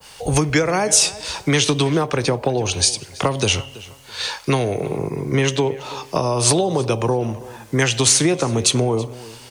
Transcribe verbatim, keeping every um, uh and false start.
выбирать между двумя противоположностями. Правда же? Ну, между э, злом и добром, между светом и тьмой.